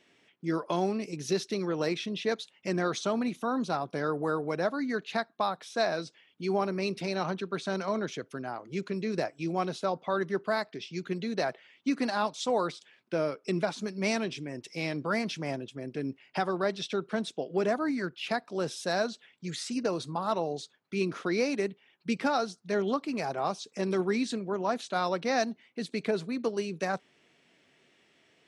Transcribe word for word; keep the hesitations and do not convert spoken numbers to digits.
your own existing relationships. And there are so many firms out there where whatever your checkbox says, you want to maintain one hundred percent ownership for now. You can do that. You want to sell part of your practice. You can do that. You can outsource the investment management and branch management and have a registered principal. Whatever your checklist says, you see those models being created because they're looking at us. And the reason we're Lifestyle, again, is because we believe that